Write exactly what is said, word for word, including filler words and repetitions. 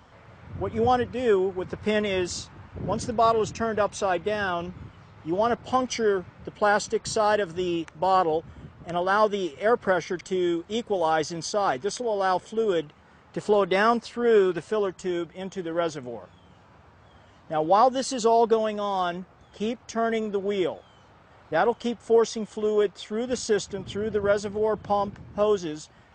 What you want to do with the pin is, once the bottle is turned upside down, you want to puncture the plastic side of the bottle and allow the air pressure to equalize inside. This will allow fluid to flow down through the filler tube into the reservoir. Now, while this is all going on, keep turning the wheel. That'll keep forcing fluid through the system, through the reservoir pump hoses,